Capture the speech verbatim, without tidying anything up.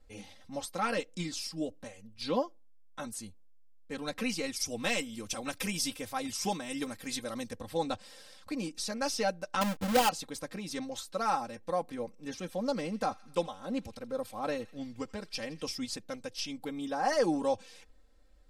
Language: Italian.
mostrare il suo peggio, anzi, per una crisi è il suo meglio, cioè una crisi che fa il suo meglio, una crisi veramente profonda. Quindi se andasse ad ampliarsi questa crisi e mostrare proprio le sue fondamenta, domani potrebbero fare un due per cento sui settantacinquemila euro.